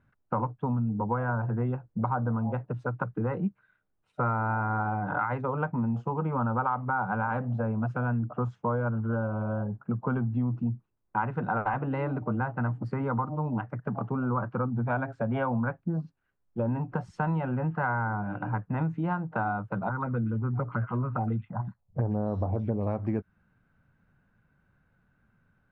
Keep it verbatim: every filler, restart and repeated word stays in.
طلبته من بابايا هدية بعد ما نجحت في ستة ابتدائي. فعايز اقول لك من صغري وانا بلعب بقى العاب زي مثلا كروس فاير، كول اوف ديوتي. عارف الالعاب اللي هي اللي كلها تنافسيه، برضو محتاج تبقى طول الوقت رد فعلك سريع ومركز، لان انت الثانيه اللي انت هتنام فيها انت في الاغلب اللي ضدك هيخلص عليك يعني. انا بحب الالعاب دي جدا.